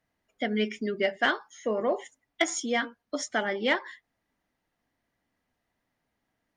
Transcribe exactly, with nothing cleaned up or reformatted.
تملك النجافة في أوروبا، آسيا، أستراليا.